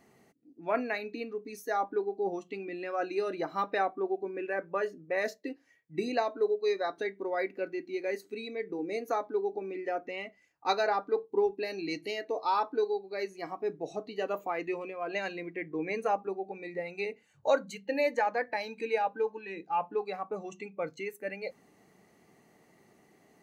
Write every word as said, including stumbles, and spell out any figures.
One nineteen rupees से आप लोगों को होस्टिंग मिलने वाली है और यहाँ पे आप लोगों को मिल रहा है बस बेस्ट डील आप लोगों को ये वेबसाइट प्रोवाइड कर देती है गाइस। फ्री में डोमेन्स आप लोगों को मिल जाते हैं। अगर आप लोग प्रो प्लान लेते हैं तो आप लोगों को गाइस यहाँ पे बहुत ही ज़्यादा फायदे होने वाले हैं। अनलिमिटेड डोमेन्स आप लोगों को मिल जाएंगे और जितने ज़्यादा टाइम के लिए आप लोग आप लोग यहाँ पे होस्टिंग परचेज करेंगे